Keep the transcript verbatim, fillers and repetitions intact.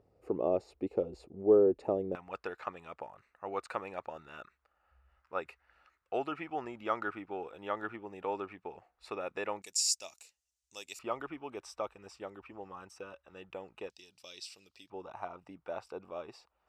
from us because we're telling them what they're coming up on or what's coming up on them. Like, older people need younger people and younger people need older people so that they don't get stuck. Like, if younger people get stuck in this younger people mindset and they don't get the advice from the people that have the best advice,